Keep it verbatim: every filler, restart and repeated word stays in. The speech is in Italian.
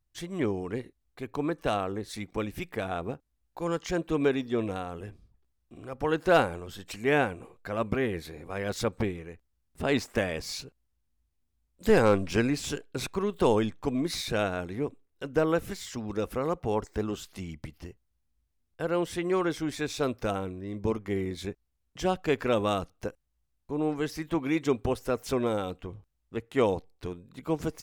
signore che come tale si qualificava con accento meridionale. Napoletano, siciliano, calabrese, vai a sapere, fai stes. De Angelis scrutò il commissario dalla fessura fra la porta e lo stipite. Era un signore sui sessant'anni, in borghese, giacca e cravatta, con un vestito grigio un po' stazzonato, vecchiotto, di confezione